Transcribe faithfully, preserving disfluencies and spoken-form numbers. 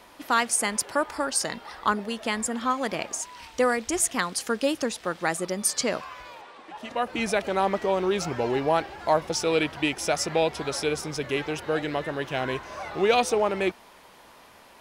five cents per person on weekends and holidays. There are discounts for Gaithersburg residents too. We keep our fees economical and reasonable. We want our facility to be accessible to the citizens of Gaithersburg and Montgomery County. And we also want to make